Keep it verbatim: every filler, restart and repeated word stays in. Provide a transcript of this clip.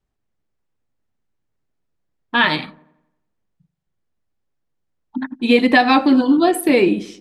Ah, é. E ele tava acusando vocês.